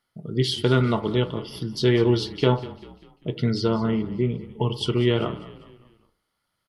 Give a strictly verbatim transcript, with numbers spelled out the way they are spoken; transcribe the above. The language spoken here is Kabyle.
D isefra n Neɣli ɣef Lezzayer uzekka, akken za a yelli, ur ttru ara.